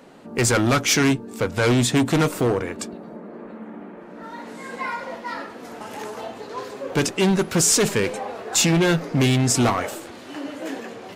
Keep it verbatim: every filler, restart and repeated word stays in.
is a luxury for those who can afford it. But in the Pacific, tuna means life.